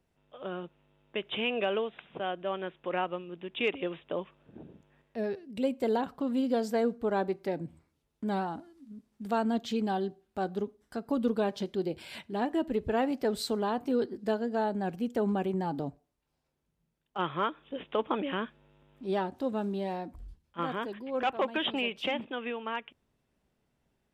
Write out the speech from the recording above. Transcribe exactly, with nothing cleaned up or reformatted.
pečenega lososa danes porabim, od včeraj je ostal. Glejte, lahko vi ga zdaj uporabite na dva načina ali pa dru, kako drugače tudi. Lahko ga pripravite v solati, da ga naredite v marinado. Aha, zastopam, ja. Ja, to vam je... Aha, gor, kaj pa kakšni česnovi omaki?